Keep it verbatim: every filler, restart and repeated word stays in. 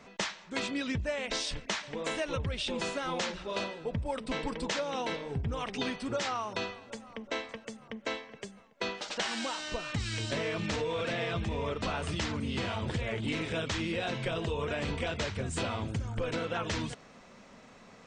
dois mil e dez, Celebration Sound, o Porto, Portugal, Norte Litoral. Tá no mapa. É amor, é amor, paz e união. Reggae irradia calor em cada canção para dar luz.